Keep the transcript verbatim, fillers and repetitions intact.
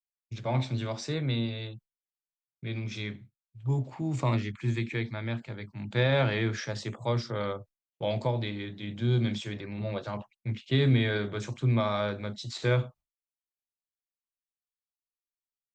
J'ai des parents qui sont divorcés, mais mais donc j'ai beaucoup enfin, j'ai plus vécu avec ma mère qu'avec mon père et heu, je suis assez proche, heu, bon encore des des deux, même s'il y a eu des moments, on va dire, un peu plus compliqués, mais heu, bah, surtout de ma de ma petite sœur.